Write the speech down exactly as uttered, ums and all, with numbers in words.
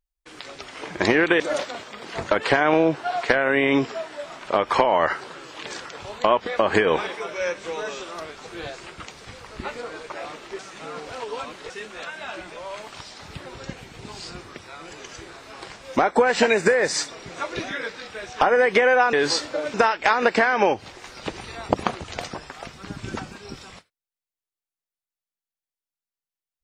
And here it is, a camel carrying a car up a hill. My question is this: how did they get it on is on the camel?